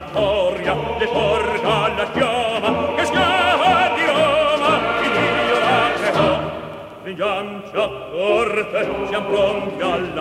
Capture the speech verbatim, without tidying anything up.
Le porga la chioma che schiava di Roma il Dio la creò. Veniam già forte, siamo pronti alla